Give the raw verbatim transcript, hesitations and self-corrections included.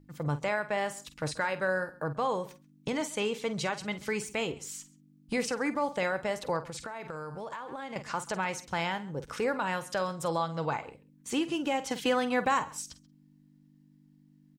from a therapist, prescriber, or both in a safe and judgment-free space. Your Cerebral therapist or prescriber will outline a customized plan with clear milestones along the way, so you can get to feeling your best.